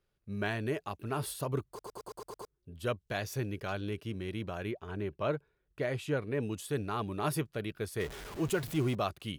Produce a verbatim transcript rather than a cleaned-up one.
میں نے اپنا صبر کھو کھو جب پیسے نکالنے کی میری باری آنے پر کیشیئر نے مجھ سے نامناسب طریقے سے اچٹتی ہوئی بات کی۔